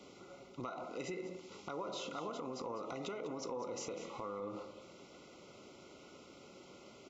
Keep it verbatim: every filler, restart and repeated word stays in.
But is it? I watch. I watch almost all. I enjoy almost all except horror.